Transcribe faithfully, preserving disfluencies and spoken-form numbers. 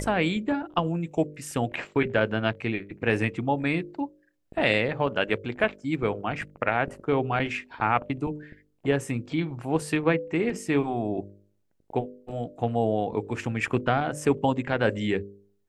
saída, a única opção que foi dada naquele presente momento é rodar de aplicativo, é o mais prático, é o mais rápido, e assim que você vai ter seu, como, como eu costumo escutar, seu pão de cada dia.